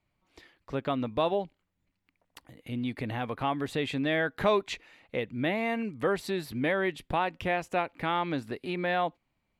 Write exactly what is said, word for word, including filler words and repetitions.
Click on the bubble, and you can have a conversation there. Coach at man versus marriage podcast dot com is the email.